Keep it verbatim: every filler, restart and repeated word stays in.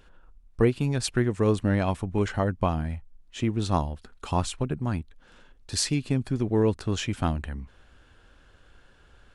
Breaking a sprig of rosemary off a bush hard by, she resolved, cost what it might, to seek him through the world till she found him.